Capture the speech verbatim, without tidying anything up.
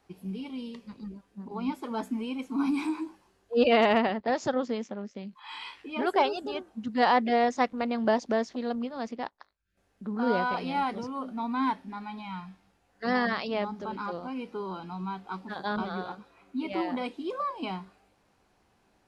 Sendiri, Mhm mhm. pokoknya serba sendiri semuanya. Iya, tapi seru sih seru sih. Iya, Dulu seru kayaknya dia seru. juga ada segmen yang bahas-bahas film gitu nggak sih, Kak? Dulu ya Eee, kayaknya, iya kalau dulu sekarang Nomad namanya. Non Nah, iya betul nonton betul. apa gitu, Nomad Aku Heeh Suka heeh. juga. Iya tuh Iya. udah hilang ya?